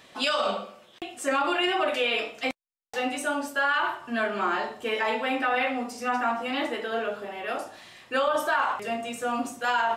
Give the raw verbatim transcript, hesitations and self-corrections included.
Yo, se me ha ocurrido porque el veinte Songs está normal, que ahí pueden caber muchísimas canciones de todos los géneros. Luego está veinte Songs